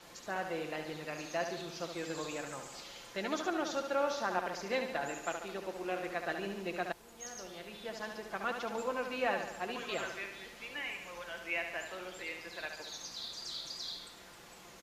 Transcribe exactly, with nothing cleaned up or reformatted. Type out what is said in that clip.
de la Generalitat y sus socios de gobierno. Tenemos con nosotros a la presidenta del Partido Popular de, Catalín, de Cataluña, doña Alicia Sánchez Camacho. Muy buenos días, Alicia. Muy buenos días, Cristina, y muy buenos días a todos los oyentes de la COP.